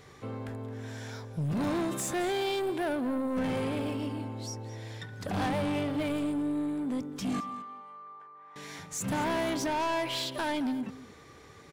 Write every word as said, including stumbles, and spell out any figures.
Waltzing the waves, diving the deep, stars are shining.